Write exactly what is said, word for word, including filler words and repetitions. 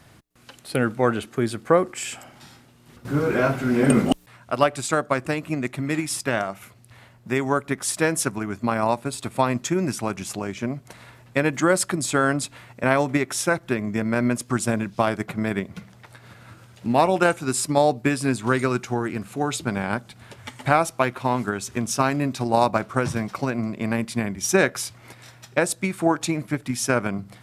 Senator Borges, please approach. Good afternoon. I'd like to start by thanking the committee staff. They worked extensively with my office to fine-tune this legislation and address concerns, and I will be accepting the amendments presented by the committee. Modeled after the Small Business Regulatory Enforcement Act, passed by Congress and signed into law by President Clinton in nineteen ninety-six, S B fourteen fifty-seven